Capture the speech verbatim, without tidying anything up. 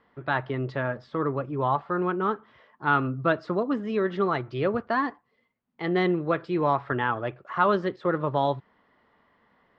back into sort of what you offer and whatnot. Um, but so what was the original idea with that? And then what do you offer now? Like, how has it sort of evolved?